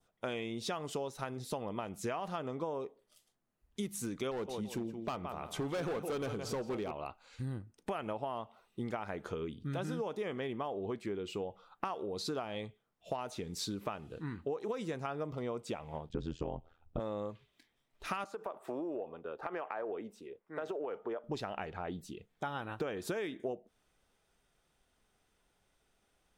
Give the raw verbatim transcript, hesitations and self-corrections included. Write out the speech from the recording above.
呃，像说参送的慢，只要他能够一直给我提出办法，除非我真的很受不了啦，嗯，不然的话应该还可以。嗯、但是如果店员没礼貌，我会觉得说啊，我是来花钱吃饭的。嗯，我我以前常常跟朋友讲哦，就是说，呃，他是服务我们的，他没有矮我一截，嗯、但是我也不要不想矮他一截。当然啦、啊，对，所以我。